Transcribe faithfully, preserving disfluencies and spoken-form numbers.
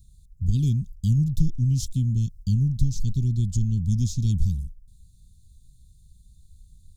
বলেন অনূর্ধ্ব উনিশ কিংবা অনূর্ধ্ব সতেরোদের জন্য বিদেশিরাই ভালো।